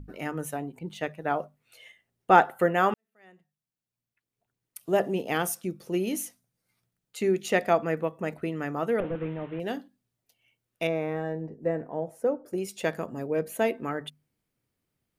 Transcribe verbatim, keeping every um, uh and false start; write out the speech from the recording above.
on Amazon. You can check it out. But for now, my friend, let me ask you, please, to check out my book, My Queen, My Mother, A Living Novena. And then also, please check out my website, Marge.